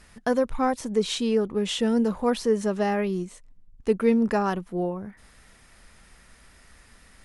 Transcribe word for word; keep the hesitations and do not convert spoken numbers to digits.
Other parts of the shield were shown the horses of Ares, the grim god of war.